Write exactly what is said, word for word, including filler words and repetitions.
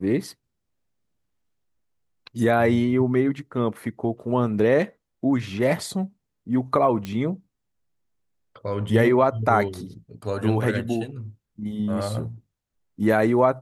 Vê? E aí o meio de campo ficou com o André, o Gerson e o Claudinho. E aí Claudinho o ataque do Claudinho do do Red Bull. Bragantino? Ah, Isso. E aí o, a-